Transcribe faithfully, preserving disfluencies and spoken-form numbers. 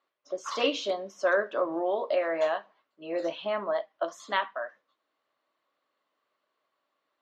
The station served a rural area near the hamlet of Snapper.